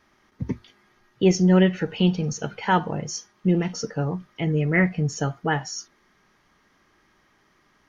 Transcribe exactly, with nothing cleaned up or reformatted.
He is noted for paintings of cowboys, New Mexico, and the American Southwest.